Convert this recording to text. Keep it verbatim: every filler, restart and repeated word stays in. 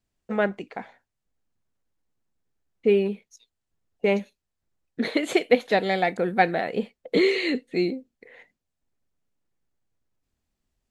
Semántica. Sí, sí. Sin echarle la culpa a nadie. Sí.